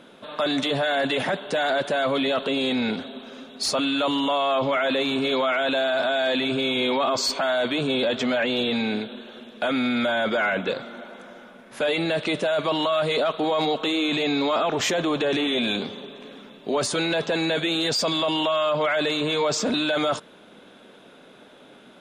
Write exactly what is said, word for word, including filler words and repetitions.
الجهاد حتى أتاه اليقين، صلى الله عليه وعلى آله وأصحابه أجمعين. أما بعد، فإن كتاب الله أقوم قيل وأرشد دليل، وسنة النبي صلى الله عليه وسلم